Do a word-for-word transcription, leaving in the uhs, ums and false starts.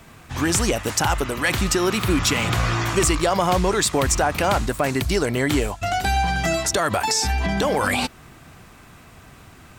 Grizzly at the top of the rec utility food chain. Visit Yamaha Motorsports dot com to find a dealer near you. Starbucks. Don't worry.